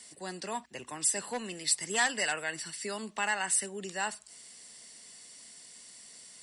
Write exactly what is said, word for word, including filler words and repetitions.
encuentro del Consejo Ministerial de la Organización para la Seguridad